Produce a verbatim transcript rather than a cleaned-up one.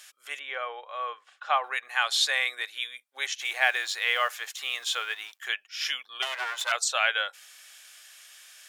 video of Kyle Rittenhouse saying that he wished he had his A R fifteen so that he could shoot looters outside a